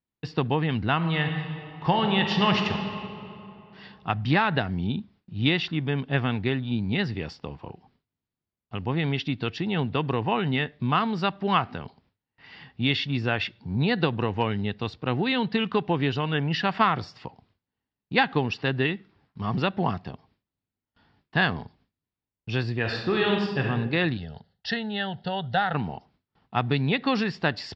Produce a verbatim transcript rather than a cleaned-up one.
Jest to bowiem dla mnie koniecznością. A biada mi, jeśli bym Ewangelii nie zwiastował. Albowiem jeśli to czynię dobrowolnie, mam zapłatę. Jeśli zaś niedobrowolnie, to sprawuję tylko powierzone mi szafarstwo. Jakąż wtedy mam zapłatę? Tę, że zwiastując Ewangelię, czynię to darmo, aby nie korzystać z